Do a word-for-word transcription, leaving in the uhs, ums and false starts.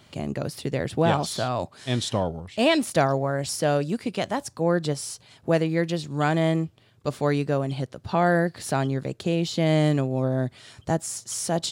again goes through there as well. Yes. So and Star Wars. And Star Wars. So you could get, that's gorgeous, whether you're just running before you go and hit the parks on your vacation, or that's such